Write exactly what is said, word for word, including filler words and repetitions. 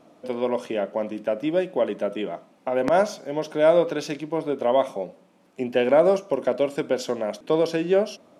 metodología cuantitativa y cualitativa. Además, hemos creado tres equipos de trabajo, integrados por catorce personas, todos ellos